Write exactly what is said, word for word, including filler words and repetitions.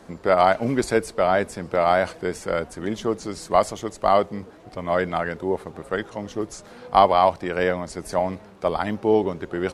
Umgesetzt bereits im Bereich des äh, Zivilschutzes, Wasserschutzbauten, mit der neuen Agentur für Bevölkerungsschutz, aber auch die Reorganisation der Leinburg und die Bewirtschaftung